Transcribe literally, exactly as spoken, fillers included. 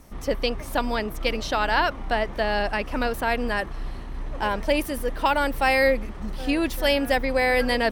to think someone's getting shot up, but the I come outside and that um, place is caught on fire, huge flames everywhere, and then a